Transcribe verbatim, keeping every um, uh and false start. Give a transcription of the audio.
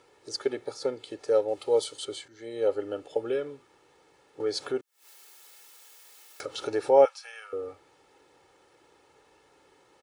Est-ce que les personnes qui étaient avant toi sur ce sujet avaient le même problème? Ou est-ce que... Parce que des fois, tu sais, euh,